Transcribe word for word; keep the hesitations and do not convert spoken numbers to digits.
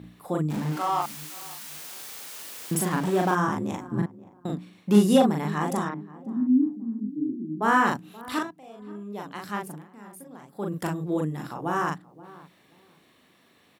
คนเนี่ยมันก็สถานพยาบาลเนี่ยมันดีเยี่ยมอะนะคะอาจารย์ว่าถ้าเป็นอย่างอาคารสำนักงานซึ่งหลายคนกังวลนะคะว่า